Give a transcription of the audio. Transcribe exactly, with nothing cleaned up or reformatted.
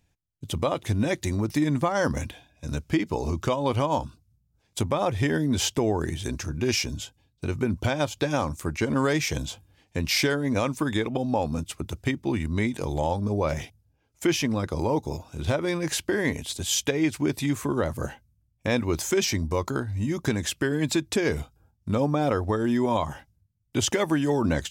It's about connecting with the environment and the people who call it home. It's about hearing the stories and traditions that have been passed down for generations and sharing unforgettable moments with the people you meet along the way. Fishing like a local is having an experience that stays with you forever. And with Fishing Booker, you can experience it too, no matter where you are. Discover your next